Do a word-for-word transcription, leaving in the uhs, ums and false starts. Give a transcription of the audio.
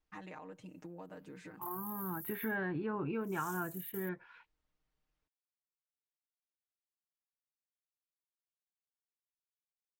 还聊了挺多的，就是哦，就是又又聊了，就是